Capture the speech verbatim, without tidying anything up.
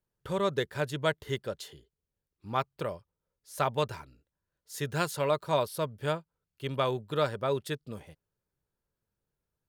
କଠୋର ଦେଖାଯିବା ଠିକ୍ ଅଛି, ମାତ୍ର, ସାବଧାନ, ସିଧାସଳଖ ଅସଭ୍ୟ କିମ୍ବା ଉଗ୍ର ହେବା ଉଚିତ ନୁହେଁ ।